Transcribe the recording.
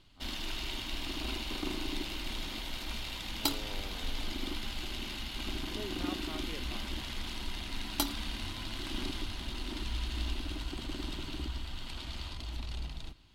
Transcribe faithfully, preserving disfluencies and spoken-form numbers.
所以它要插电吗？